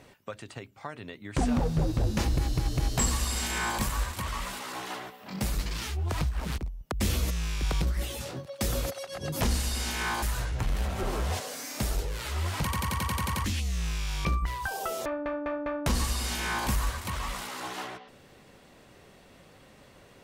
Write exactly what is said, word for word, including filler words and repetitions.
but to take part in it yourself.